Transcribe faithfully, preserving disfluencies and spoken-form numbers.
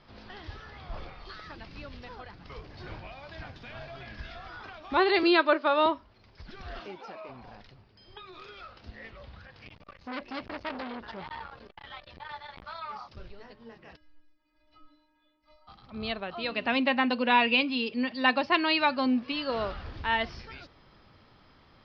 Madre mía, por favor. Échate un rato. Me estoy estresando mucho. Mierda, tío, que estaba intentando curar al Genji. La cosa no iba contigo, Ash.